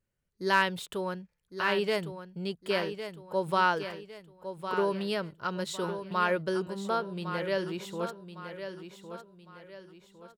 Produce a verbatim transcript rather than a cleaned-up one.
limestone, iron, nickel, cobalt, chromium ꯑꯃꯁꯨꯡ ꯃꯥꯔꯕꯜꯒꯨꯝꯕ mineral resources